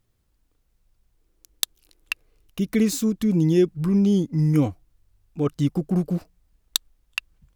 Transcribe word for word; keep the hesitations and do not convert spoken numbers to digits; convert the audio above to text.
Kikili sutu niye bluni nyo moti kukuruku.